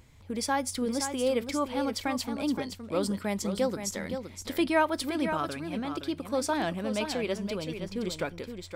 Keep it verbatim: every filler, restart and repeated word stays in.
who decides to enlist the aid of two of Hamlet's friends from England, Rosencrantz and Guildenstern, to figure out what's really bothering him and to keep a close eye on him and make sure he doesn't do anything too destructive.